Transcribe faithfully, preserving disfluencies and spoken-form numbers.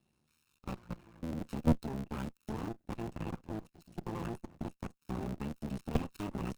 Tutto un gatto per entrare appunto su tutta la nostra prestazione di ricerca, ma